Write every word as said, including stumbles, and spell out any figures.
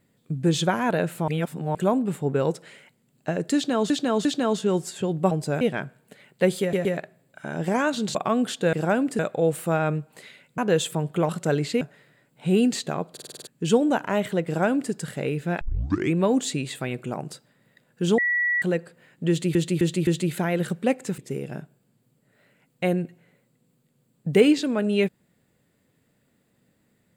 bezwaren van je klant bijvoorbeeld uh, te snel, te snel, te snel zult, zult beantwoorden. Dat je, je uh, razend beangste ruimte of um, dus van klanten heen stapt zonder eigenlijk ruimte te geven aan de emoties van je klant. Zonder eigenlijk dus die, dus die, dus die, dus die veilige plek te verteren. En deze manier